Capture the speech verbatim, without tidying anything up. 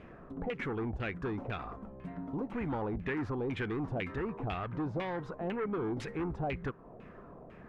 Petrol intake decarb. Liqui Moly diesel engine intake decarb dissolves and removes intake to